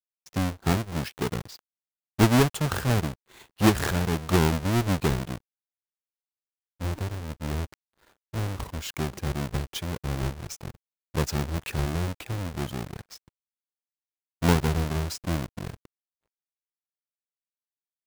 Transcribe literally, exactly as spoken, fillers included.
هم گوشتر است. بگوید تو خری، یه خر گاوی میگندی. مادرم میگوید من خوشگلترین بچه عالم هستم و تنها کلم کمی بزرگ است. مادرم راست نمیگوید.